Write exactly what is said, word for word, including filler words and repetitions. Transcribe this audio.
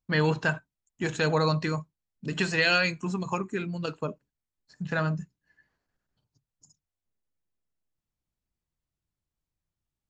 Me gusta, yo estoy de acuerdo contigo. De hecho, sería incluso mejor que el mundo actual, sinceramente.